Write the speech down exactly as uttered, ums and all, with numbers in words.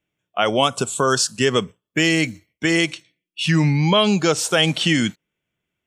I want to first give a big, big, humongous thank you